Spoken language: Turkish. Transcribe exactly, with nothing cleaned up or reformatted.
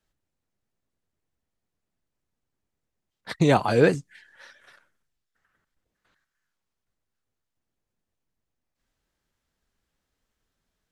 Ya evet.